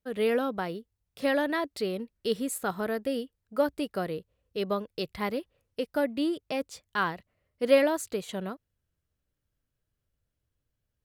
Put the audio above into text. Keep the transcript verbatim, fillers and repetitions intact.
ରେଳବାଇ, ଖେଳନା ଟ୍ରେନ୍ ଏହି ସହର ଦେଇ ଗତି କରେ ଏବଂ ଏଠାରେ ଏକ ଡି.ଏଚ୍.ଆର୍. ରେଳ ଷ୍ଟେସନ ।